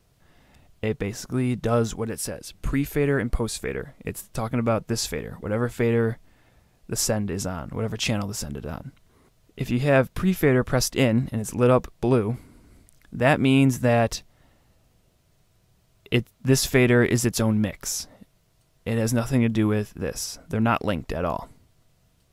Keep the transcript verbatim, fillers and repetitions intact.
it basically does what it says, pre-fader and post-fader. It's talking about this fader, whatever fader the send is on, whatever channel the send is on. If you have pre-fader pressed in and it's lit up blue, that means that it this fader is its own mix. It has nothing to do with this. They're not linked at all.